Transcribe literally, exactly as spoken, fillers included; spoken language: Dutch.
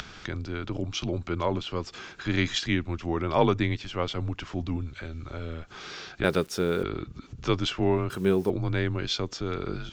En de, de romslomp en alles wat geregistreerd moet worden. En alle dingetjes waar ze aan moeten voldoen. En uh, ja, dat, uh, dat is voor een gemiddelde ondernemer is dat uh,